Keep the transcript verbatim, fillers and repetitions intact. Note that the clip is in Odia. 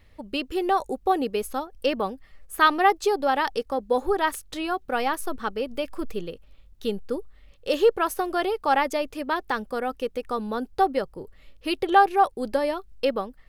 ବିଭିନ୍ନ ଉପନିବେଶ ଏବଂ ସାମ୍ରାଜ୍ୟ ଦ୍ୱାରା ଏକ ବହୁରାଷ୍ଟ୍ରୀୟ ପ୍ରୟାସ ଭାବେ ଦେଖୁଥିଲେ, କିନ୍ତୁ ଏହି ପ୍ରସଙ୍ଗରେ କରାଯାଇଥିବା ତାଙ୍କର କେତେକ ମନ୍ତବ୍ୟକୁ ହିଟଲରର ଉଦୟ ଏବଂ